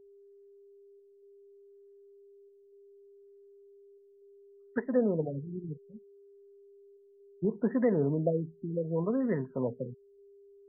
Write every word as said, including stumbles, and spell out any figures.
Taşı deneyelim abi. Yurt dışı deneyelim. İlla yurt dışı zorunda değil benim sabahları.